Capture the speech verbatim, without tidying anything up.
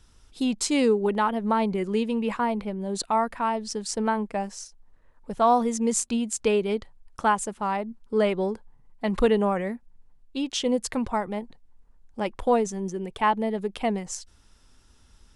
He, too, would not have minded leaving behind him those archives of Simancas, with all his misdeeds dated, classified, labeled, and put in order, each in its compartment, like poisons in the cabinet of a chemist.